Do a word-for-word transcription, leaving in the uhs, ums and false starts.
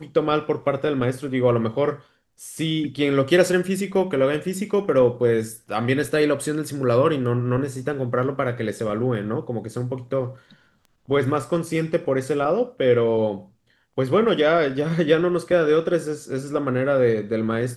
poquito mal por parte del maestro. Digo, a lo mejor sí, quien lo quiera hacer en físico, que lo haga en físico, pero pues también está ahí la opción del simulador y no, no necesitan comprarlo para que les evalúen, ¿no? Como que sea un poquito, pues más consciente por ese lado, pero pues bueno, ya, ya, ya no nos queda de otra. Esa es, esa es la manera de- del maestro.